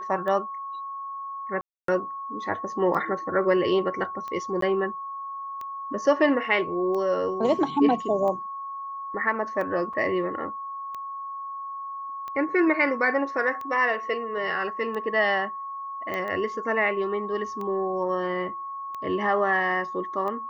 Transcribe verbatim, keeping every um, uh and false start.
فراج فراج مش عارفة اسمه أحمد فراج ولا إيه، بتلخبط في اسمه دايما. بس هو فيلم حلو غير محمد وبيحكي فراج. محمد فراج تقريبا اه كان فيلم حلو. بعدين اتفرجت بقى على الفيلم على فيلم كده آه لسه طالع اليومين دول اسمه آه الهوى سلطان.